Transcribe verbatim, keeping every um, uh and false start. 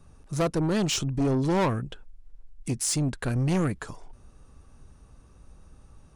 That a man should be a lord, it seemed chimerical.